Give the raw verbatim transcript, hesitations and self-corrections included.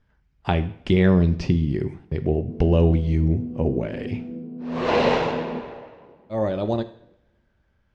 I guarantee you it will blow you away. All right, I want to